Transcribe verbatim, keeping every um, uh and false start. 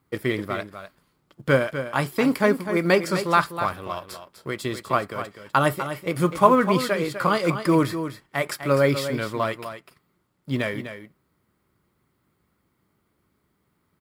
good feelings about it. But, but I think, I think over, it makes it us laugh, laugh quite a lot, lot which is which quite, is good. quite good. And I, th- and I think it would probably, probably show it's quite a good, good exploration of like, you know, you know